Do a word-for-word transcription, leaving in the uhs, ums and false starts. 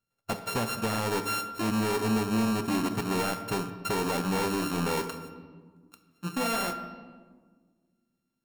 a stuffed guy that's in your in the room with you that can react to, to like noises you make. Yeah.